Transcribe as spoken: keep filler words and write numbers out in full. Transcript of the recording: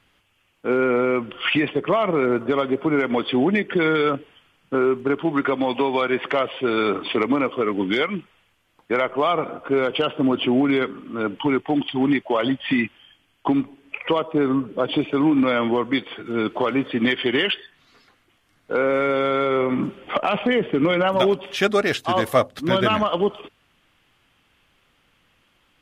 Este clar, de la depunerea moțiunii, că Republica Moldova a riscat să, să rămână fără guvern. Era clar că această moțiune pune punct unei coaliții, cum toate aceste luni noi am vorbit, coaliții nefirești. Asta este. Noi n-am da. avut... Ce dorește, al... de fapt, P D M? Noi n-am avut...